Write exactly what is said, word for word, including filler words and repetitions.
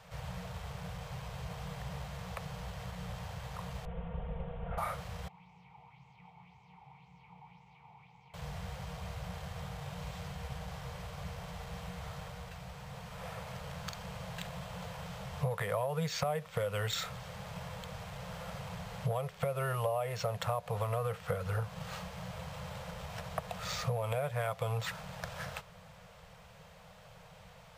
Okay, all these side feathers, one feather lies on top of another feather. So when that happens,